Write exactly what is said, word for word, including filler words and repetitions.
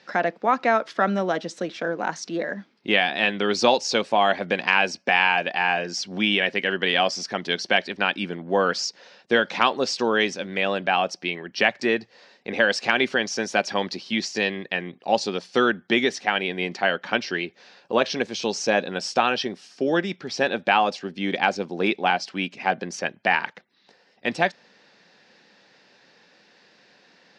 democratic walkout from the legislature last year. Yeah, and the results so far have been as bad as we, and I think everybody else has come to expect, if not even worse. There are countless stories of mail-in ballots being rejected. In Harris County, for instance, that's home to Houston and also the third biggest county in the entire country. Election officials said an astonishing forty percent of ballots reviewed as of late last week had been sent back. And Texas